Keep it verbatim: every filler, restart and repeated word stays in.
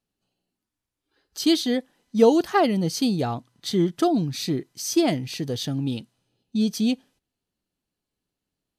其实犹太人的信仰只重视现世的生命，以及